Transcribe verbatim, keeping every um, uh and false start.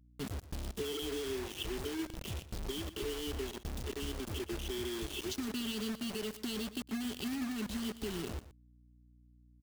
गिरफ्तारी कितनी अहम है भारत के लिए।